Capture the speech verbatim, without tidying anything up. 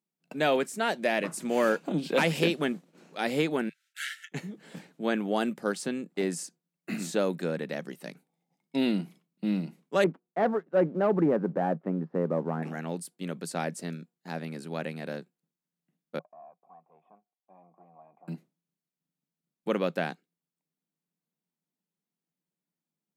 No, it's not that. It's more. I hate when I hate when when one person is so good at everything. Mm, mm. Like every like nobody has a bad thing to say about Ryan Reynolds. You know, besides him having his wedding at a. a uh, plantation and Green Lantern. What about that?